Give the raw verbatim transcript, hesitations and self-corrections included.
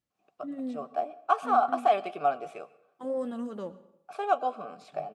あ、うん。状態。朝うんうん。朝やる時もあるんですよ。おお、なるほど。それはごふんしかや